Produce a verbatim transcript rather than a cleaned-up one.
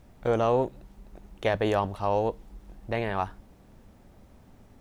เออแล้วแกไปยอมเขาได้ไงวะ